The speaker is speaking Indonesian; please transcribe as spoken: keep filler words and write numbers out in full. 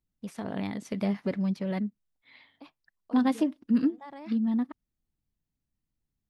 Misalnya sudah bermunculan. Eh, oh iya, Makasih. Mm-mm. bentar ya. Gimana, Kak?